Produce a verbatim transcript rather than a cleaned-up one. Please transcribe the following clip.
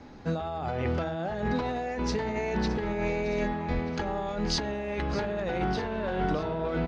Life and let it be consecrated, Lord.